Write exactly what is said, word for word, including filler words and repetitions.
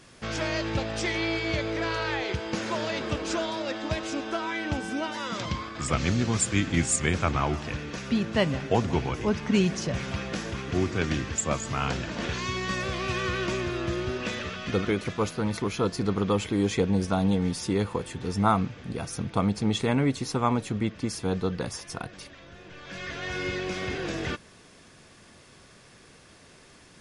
Četak čiji je kraj, koji to čovek večnu tajnu zna. Zanimljivosti iz sveta nauke. Pitanja, odgovori, otkrića, putevi saznanja. Dobro jutro, poštovani slušalci, dobrodošli u još jedno izdanje emisije Hoću da znam. Ja sam Tomica Mišljenović i sa vama ću biti sve do deset sati.